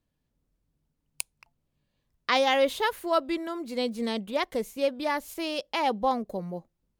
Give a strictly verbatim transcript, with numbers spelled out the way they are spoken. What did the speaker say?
Ayarehwɛfoɔ binom gyinagyina dua kɛseɛ bi ase rebɔ nkɔmmɔ.